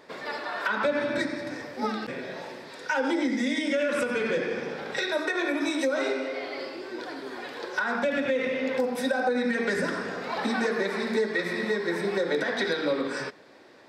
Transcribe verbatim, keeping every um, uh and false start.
Abebe. Ami ni ngar sabebe. E não bebe no ninho aí. Ah bebe bebe. Como filha bebe bebe sa. Bebe bebe bebe bebe bebe. Tá tirando lolo.